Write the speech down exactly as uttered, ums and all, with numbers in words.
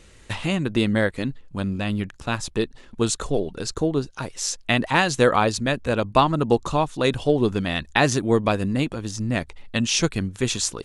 The hand of the American, when Lanyard clasped it, was cold, as cold as ice, and as their eyes met, that abominable cough laid hold of the man, as it were by the nape of his neck, and shook him viciously.